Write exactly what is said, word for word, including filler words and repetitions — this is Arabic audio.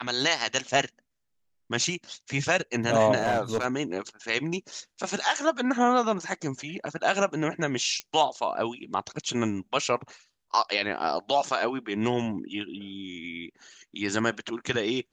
عملناها، ده الفرق. ماشي، في فرق ان اه اه احنا بالظبط. فاهمين، فاهمني. ففي الاغلب ان احنا نقدر نتحكم فيه، في الاغلب ان احنا مش ضعفة قوي. ما اعتقدش ان البشر ع- يعني ضعفة قوي بانهم ي... ي... ي- زي ما بتقول كده ايه